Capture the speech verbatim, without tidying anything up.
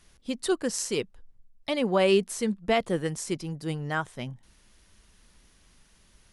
He took a sip. Anyway, it seemed better than sitting doing nothing.